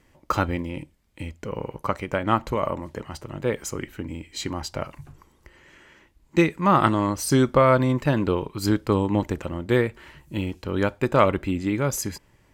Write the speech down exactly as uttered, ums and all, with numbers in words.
壁に、えっと、かけたいなとは思ってましたので、そういうふうにしました。で、まあ、あの、スーパーニンテンドーずっと持ってたので、えっと、やってた アールピージー がス